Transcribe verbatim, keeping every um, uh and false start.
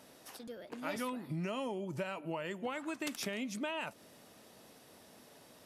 to do it this I don't way. know that way. Why would they change math?